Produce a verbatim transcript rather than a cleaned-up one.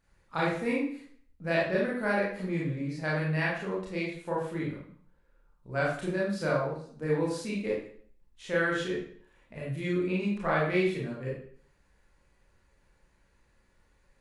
I think that democratic communities have a natural taste for freedom. Left to themselves, they will seek it, cherish it, and view any privation of it